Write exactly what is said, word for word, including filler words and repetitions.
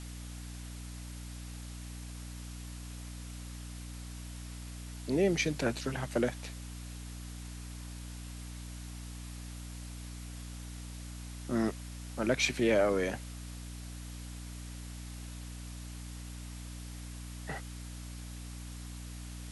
ليه مش انت هتروح الحفلات؟ مم. مالكش فيها قوي يعني.